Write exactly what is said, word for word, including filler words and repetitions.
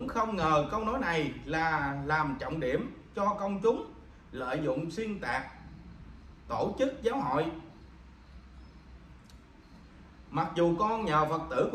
Không ngờ câu nói này là làm trọng điểm cho công chúng lợi dụng xuyên tạc tổ chức giáo hội. Mặc dù con nhờ Phật tử